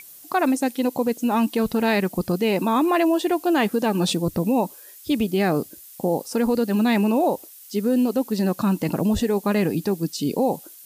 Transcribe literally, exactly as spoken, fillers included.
ここから目先の個別の案件を捉えることで、まああんまり面白くない普段の仕事も、日々出会う、こう、それほどでもないものを自分の独自の観点から面白がれる糸口を